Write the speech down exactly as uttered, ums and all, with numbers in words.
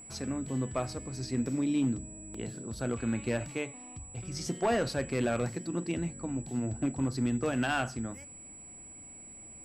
¿no? Cuando pasa, pues se siente muy lindo. Y es, o sea, lo que me queda es que, es que sí se puede, o sea, que la verdad es que tú no tienes como, como un conocimiento de nada, sino